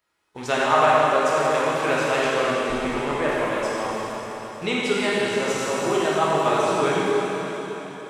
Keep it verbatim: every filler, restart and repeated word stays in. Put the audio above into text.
um seine Arbeit überzeugt und für das Reich Gottes irgendwie noch wertvoller zu machen. Nehmt zur Kenntnis, dass es obwohl der Macho Rasul